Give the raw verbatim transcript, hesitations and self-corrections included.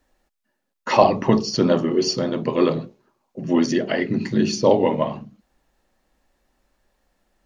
Karl putzte nervös seine Brille, obwohl sie eigentlich sauber war.